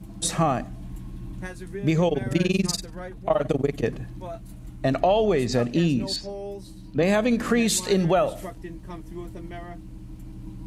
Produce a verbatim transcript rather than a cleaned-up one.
High. Behold, these are the wicked, and always at ease. They have increased in wealth.